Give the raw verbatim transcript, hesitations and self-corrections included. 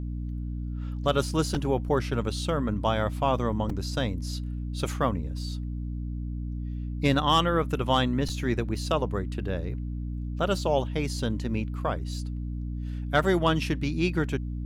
Let us listen to a portion of a sermon by our father among the saints, Sophronius. In honor of the divine mystery that we celebrate today, let us all hasten to meet Christ. Everyone should be eager to